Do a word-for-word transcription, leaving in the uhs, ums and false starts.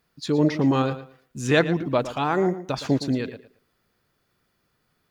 schon mal sehr gut übertragen. Das funktioniert.